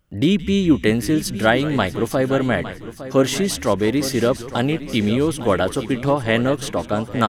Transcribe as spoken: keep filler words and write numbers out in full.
D P utensils drying microfibre mat, Hershey's strawberry syrup आनी टिमिओस गोडाचो पिठो हे नग स्टॉकांत नात.